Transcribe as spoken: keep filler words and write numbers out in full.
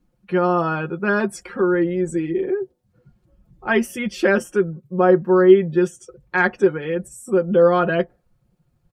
God, that's crazy. I see chest and my brain just activates the neuron act